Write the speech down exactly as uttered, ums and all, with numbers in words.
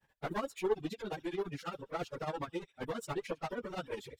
Advance શોધ digital લાઇબ્રેરીઓ નિષ્ણાત વપરાશકર્તાઓ માટે એડવાન્સ કાર્યક્ષમતા પણ પ્રદાન કરે છે.